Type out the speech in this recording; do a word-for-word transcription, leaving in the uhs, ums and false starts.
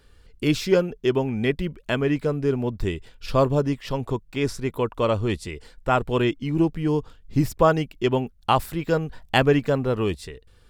Asian এবং native আমেরিকানদের মধ্যে সর্বাধিক সংখ্যক কেস রেকর্ড করা হয়েছে, তারপরে ইউরোপীয়, হিস্পানিক এবং আফ্রিকান আমেরিকানরা রয়েছে।